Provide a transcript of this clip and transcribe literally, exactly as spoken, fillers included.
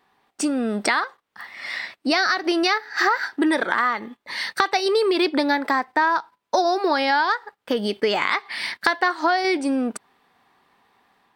진짜? Yang artinya, hah beneran? Kata ini mirip dengan kata oh 뭐야? Kayak gitu ya. Kata 헐 진짜